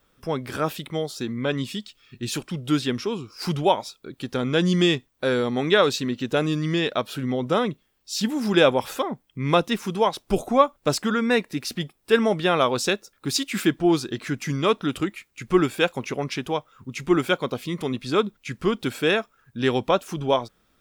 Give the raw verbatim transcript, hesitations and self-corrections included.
point graphiquement c'est magnifique, et surtout deuxième chose, Food Wars, qui est un animé, euh, un manga aussi, mais qui est un animé absolument dingue. Si vous voulez avoir faim, matez Food Wars. Pourquoi ? Parce que le mec t'explique tellement bien la recette que si tu fais pause et que tu notes le truc, tu peux le faire quand tu rentres chez toi, ou tu peux le faire quand t'as fini ton épisode, tu peux te faire les repas de Food Wars.